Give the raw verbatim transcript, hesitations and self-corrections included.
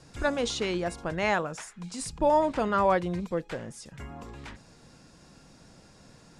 para mexer e as panelas despontam na ordem de importância.